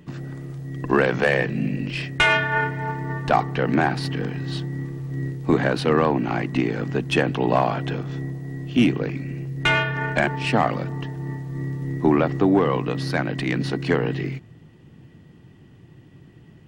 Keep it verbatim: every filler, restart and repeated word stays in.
Revenge. Doctor Masters, who has her own idea of the gentle art of healing. And Charlotte, who left the world of sanity and security.